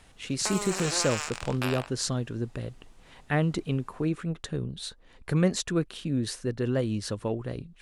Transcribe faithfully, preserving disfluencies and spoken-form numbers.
She seated herself upon the other side of the bed, and, in quavering tones, commenced to accuse the delays of old age.